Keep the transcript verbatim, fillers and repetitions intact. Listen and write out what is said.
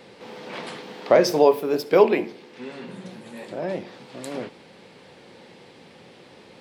Praise the Lord for this building. Mm. Hey.